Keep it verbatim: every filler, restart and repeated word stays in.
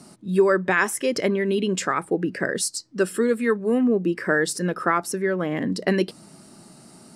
Your basket and your kneading trough will be cursed. The fruit of your womb will be cursed, and the crops of your land. And the